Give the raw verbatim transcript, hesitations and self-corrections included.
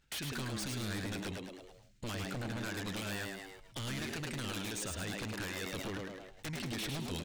കൗൺസിലറായിരുന്നിട്ടും മയക്കുമരുന്നിന് അടിമകളായ ആയിരക്കണക്കിന് ആളുകളെ സഹായിക്കാൻ കഴിയാത്തപ്പോൾ എനിക്ക് വിഷമം തോന്നി.